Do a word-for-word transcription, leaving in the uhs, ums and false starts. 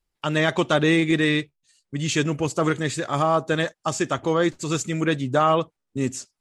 A ne jako tady, kdy vidíš jednu postavu, řekneš si, aha, ten je asi takovej, co se s ním bude dít dál, nic.